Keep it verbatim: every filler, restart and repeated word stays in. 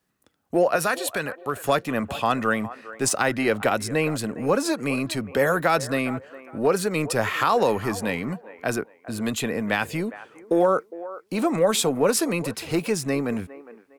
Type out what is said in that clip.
Well, as I've just been reflecting and pondering this idea of God's names and what does it mean to bear God's name? What does it mean to hallow his name, as it is mentioned in Matthew? Or even more so, what does it mean to take his name and